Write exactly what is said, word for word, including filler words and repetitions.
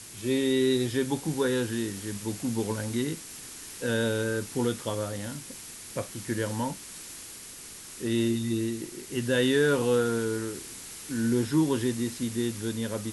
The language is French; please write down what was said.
J'ai beaucoup voyagé, j'ai beaucoup bourlingué, euh, pour le travail, hein, particulièrement. Et, et d'ailleurs, euh, le jour où j'ai décidé de venir habiter